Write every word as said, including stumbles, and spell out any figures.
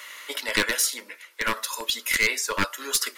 n'est réversible et l'entropie créée sera toujours strictement